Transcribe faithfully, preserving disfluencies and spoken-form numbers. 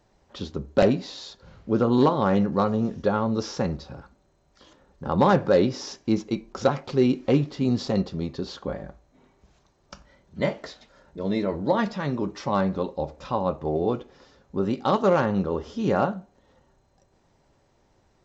as the base with a line running down the center. Now my base is exactly eighteen centimeters square. Next, you'll need a right angled triangle of cardboard with the other angle here